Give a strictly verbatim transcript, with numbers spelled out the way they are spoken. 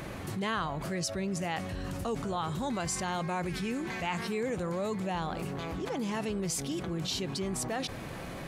Now, Chris brings that Oklahoma-style barbecue back here to the Rogue Valley, even having mesquite wood shipped in special.